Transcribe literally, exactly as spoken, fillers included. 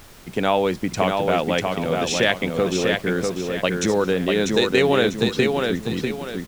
It can always be talked always about, be like, talked you know, about, the Shaq like, and Kobe Lakers, Lakers, like Jordan. Like Jordan. They, they want to, they want to,